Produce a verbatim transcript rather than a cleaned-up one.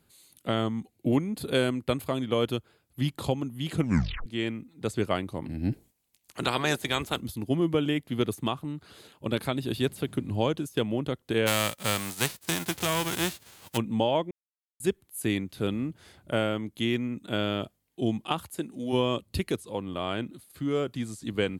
Ähm, und ähm, dann fragen die Leute, wie kommen, wie können wir gehen, dass wir reinkommen. Mhm. Und da haben wir jetzt die ganze Zeit ein bisschen rumüberlegt, wie wir das machen. Und da kann ich euch jetzt verkünden, heute ist ja Montag der ähm, sechzehnte, glaube ich. Und morgen, siebzehnten Ähm, gehen äh, um achtzehn Uhr Tickets online für dieses Event.